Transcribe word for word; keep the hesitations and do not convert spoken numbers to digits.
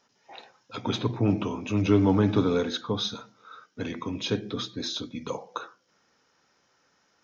A questo punto giunge il momento della riscossa per il concetto stesso di Doc.